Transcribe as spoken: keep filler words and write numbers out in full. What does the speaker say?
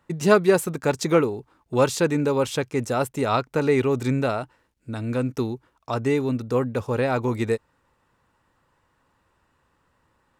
ವಿದ್ಯಾಭ್ಯಾಸದ್ ಖರ್ಚ್ಗಳು ವರ್ಷದಿಂದ ವರ್ಷಕ್ಕೆ ಜಾಸ್ತಿ ಆಗ್ತಲೇ ಇರೋದ್ರಿಂದ ನಂಗಂತೂ ಅದೇ ಒಂದ್ ದೊಡ್ಡ್ ಹೊರೆ ಆಗೋಗಿದೆ.